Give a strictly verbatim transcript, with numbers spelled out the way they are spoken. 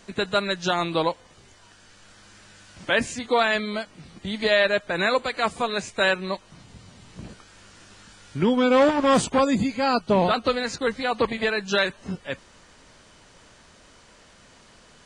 danneggiandolo. Persico M, Piviere, Penelope K all'esterno. Numero uno squalificato. Intanto viene squalificato Piviere Jet e